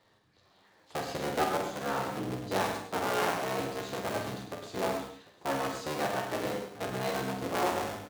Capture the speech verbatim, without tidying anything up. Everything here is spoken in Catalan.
Facilitar personal i mitjans per a la realització de les inspeccions quan els siga requerit de manera motivada.